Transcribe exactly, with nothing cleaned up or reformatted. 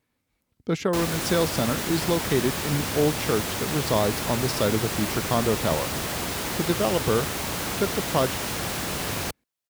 The showroom and sales center is located in the old church that resides on the site of the future condo tower. The developer took the project